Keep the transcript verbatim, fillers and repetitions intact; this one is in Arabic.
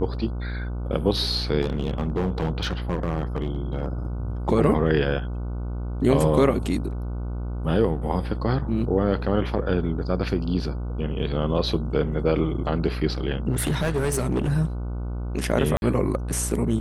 أختي. آه، بص يعني عندهم تمنتاشر فرع في القاهرة. الجمهورية يعني. يوم في القاهرة اه، أكيد. ما ايوه ما هو في القاهرة، مم. وكمان الفرق البتاع ده في الجيزة، يعني انا اقصد ان ده اللي عند فيصل يعني. أنا في حاجة عايز أعملها، مش عارف ايه؟ أعملها ولا لأ، السيراميك.